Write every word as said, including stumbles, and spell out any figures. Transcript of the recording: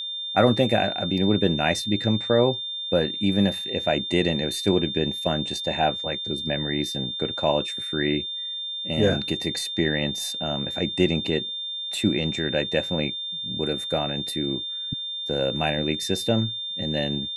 I don't think I, I mean, it would have been nice to become pro, but even if if I didn't, it still would have been fun just to have like those memories and go to college for free Yeah. and get to experience. Um, if I didn't get too injured, I definitely would have gone into the minor league system and then